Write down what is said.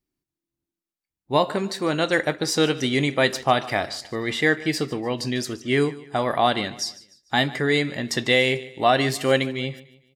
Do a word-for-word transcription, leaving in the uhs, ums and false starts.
Welcome to another episode of the Unibytes podcast, where we share a piece of the world's news with you, our audience. I'm Kareem, and today, Lottie is joining me.